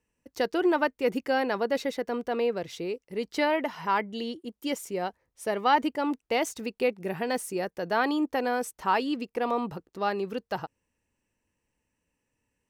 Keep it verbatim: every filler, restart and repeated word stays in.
चतुर्नवत्यधिक नवदशशतं तमे वर्षे रिचर्ड् हाड्ली इत्यस्य सर्वाधिकं टेस्ट् विकेट् ग्रहणस्य तदानीन्तन स्थायिविक्रमं भक्त्वा निवृत्तः।